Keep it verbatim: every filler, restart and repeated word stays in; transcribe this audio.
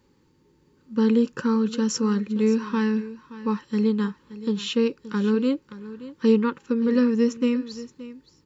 Balli Kaur Jaswal, Lui Hah Wah Elena, and Sheikh Alauddin. Are you not familiar with these names?